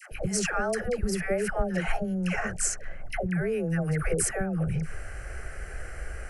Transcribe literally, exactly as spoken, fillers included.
In his childhood, he was very fond of hanging cats and burying them with great ceremony.